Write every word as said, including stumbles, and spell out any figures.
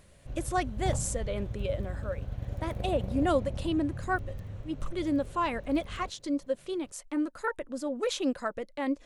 "It's like this," said Anthea in a hurry. "That egg, you know, that came in the carpet. We put it in the fire, and it hatched into the phoenix, and the carpet was a wishing carpet, and..."